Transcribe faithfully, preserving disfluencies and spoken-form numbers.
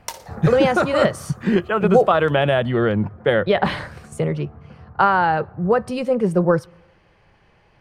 Let me ask you this. Shout out to the well, Spider-Man ad you were in, Bear. Yeah, synergy. Uh, what do you think is the worst